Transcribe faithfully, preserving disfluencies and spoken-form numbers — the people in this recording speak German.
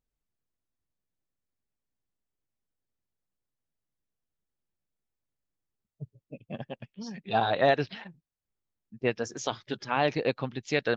Ja, ja, das, der, das ist auch total äh, kompliziert.